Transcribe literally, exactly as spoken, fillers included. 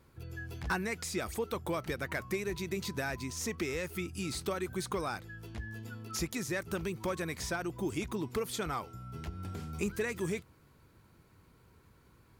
Anexe a fotocópia da carteira de identidade, C P F e histórico escolar. Se quiser, também pode anexar o currículo profissional. Entregue o recurso